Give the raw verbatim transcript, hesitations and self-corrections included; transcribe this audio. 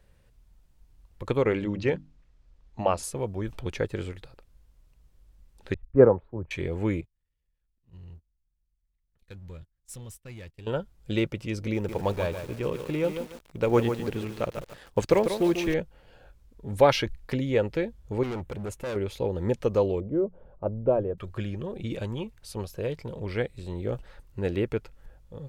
по которой люди массово будут получать результат. То есть в первом случае вы как бы самостоятельно лепите из глины, помогаете это делать клиенту, доводите до результата. Во втором случае ваши клиенты, вы им предоставили условно методологию, отдали эту глину, и они самостоятельно уже из нее налепят